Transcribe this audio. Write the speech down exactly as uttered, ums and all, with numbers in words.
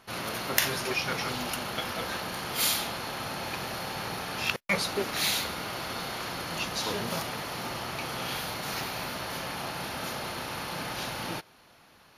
Так незвично, що можна. Так, так. Ще раз тут. Значить, сюди.